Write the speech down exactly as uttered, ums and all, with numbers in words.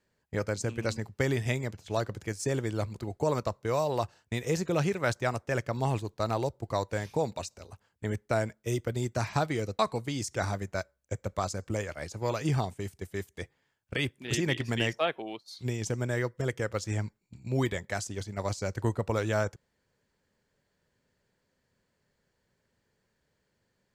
Joten se pitäisi mm. niin pelin hengen pitäisi olla aika pitkälti selvitellä, mutta kun kolme tappioa alla, niin ei se kyllä hirveästi anna teillekään mahdollisuutta enää loppukauteen kompastella. Nimittäin eipä niitä häviöitä tako viiskään hävitä, että pääsee playereihin. Se voi olla ihan viisikymmentä viisikymmentä. Riipp- niin, siinäkin viisi, menee, viisi tai kuusi. Niin, se menee jo melkeinpä siihen muiden käsiin jo siinä vaiheessa, että kuinka paljon jää.